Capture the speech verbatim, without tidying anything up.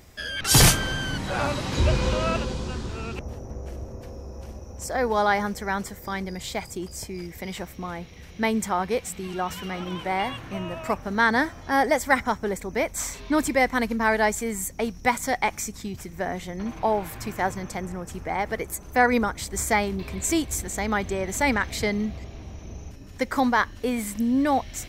So while I hunt around to find a machete to finish off my main targets, the last remaining bear, in the proper manner, uh, let's wrap up a little bit. Naughty Bear Panic in Paradise is a better executed version of two thousand ten's Naughty Bear, but it's very much the same conceits, the same idea, the same action. The combat is not